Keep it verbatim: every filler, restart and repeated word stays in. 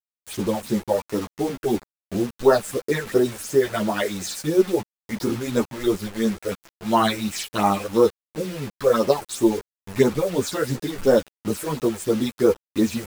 estudar um qualquer ponto, o poeta entra em cena mais cedo e termina curiosamente mais tarde. Um paradoxo. Gabão, às três e trinta, defronta Moçambique e às vinte